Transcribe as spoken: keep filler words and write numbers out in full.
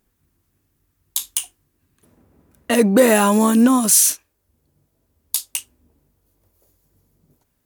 Ẹgbẹ́ àwọn nọ́ọ̀sì